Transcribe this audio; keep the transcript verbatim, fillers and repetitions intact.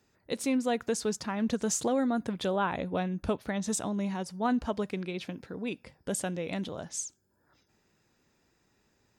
It seems like this was timed to the slower month of July, when Pope Francis only has one public engagement per week, the Sunday Angelus.